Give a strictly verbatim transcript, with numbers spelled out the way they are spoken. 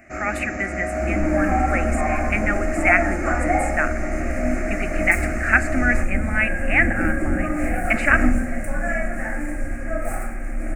across your business in one place and know exactly what's in stock. You can connect with customers inline and online and shop